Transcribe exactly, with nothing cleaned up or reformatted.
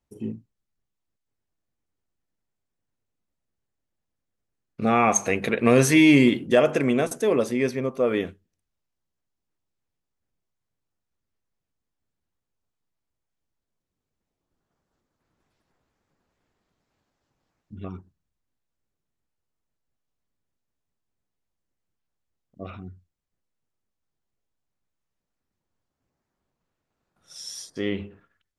Sí. No, está increíble. No sé si ya la terminaste o la sigues viendo todavía. Ajá, ajá. Sí.